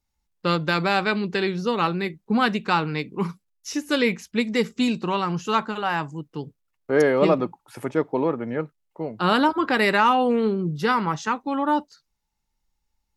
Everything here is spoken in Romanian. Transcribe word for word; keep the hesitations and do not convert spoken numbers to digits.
De-abia aveam un televizor al negru. Cum adică al negru? Ce să le explic de filtrul ăla? Nu știu dacă l-ai avut tu. Ei, ăla de, se făcea color din el? Cum? Ăla, mă, care era un geam așa colorat.